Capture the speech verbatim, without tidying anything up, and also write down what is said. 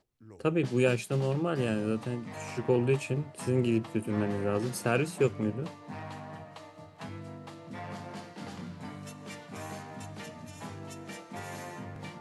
Tabii bu yaşta normal yani zaten küçük olduğu için sizin gidip götürmeniz lazım. Servis yok muydu?